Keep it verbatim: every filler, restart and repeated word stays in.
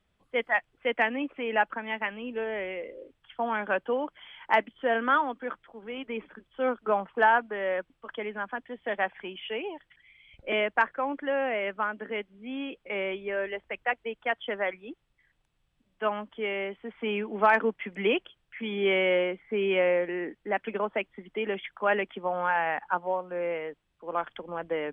cette, cette année, c'est la première année là, euh, qu'ils font un retour. Habituellement, on peut retrouver des structures gonflables euh, pour que les enfants puissent se rafraîchir. Euh, par contre, là, euh, vendredi, euh, il y a le spectacle des Quatre Chevaliers. Donc, euh, ça, c'est ouvert au public. Puis, euh, c'est euh, la plus grosse activité, là, je crois, là, qu'ils vont euh, avoir le, pour leur tournoi de